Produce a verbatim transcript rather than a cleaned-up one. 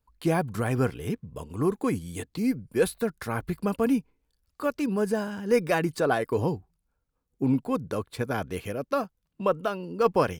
Cab ड्राइभरले बङ्गलोरको यति व्यस्त ट्राफिकमा पनि कति मजाले गाडी चलाएको हौ! उनको दक्षता देखेर त म दङ्ग परेँ।